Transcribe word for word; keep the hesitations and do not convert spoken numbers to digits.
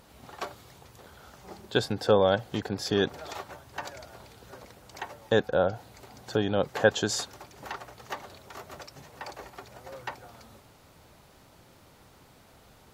just until uh, you can see it, it uh, until you know it catches.